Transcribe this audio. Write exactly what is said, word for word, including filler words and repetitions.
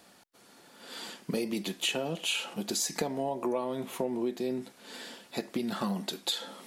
Maybe the church, with the sycamore growing from within, had been haunted.